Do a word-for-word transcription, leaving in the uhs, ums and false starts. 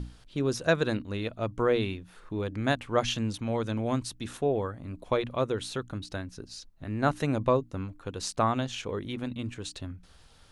He was evidently a brave who had met Russians more than once before in quite other circumstances, and nothing about them could astonish or even interest him.